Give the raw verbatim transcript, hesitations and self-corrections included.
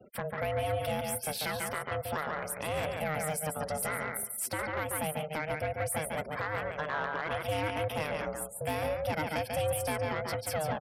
From premium gifts to show-stopping flowers and irresistible designs, start by saving thirty-three percent with Prime on all body care and candles. Then get a fifteen step bunch of tools.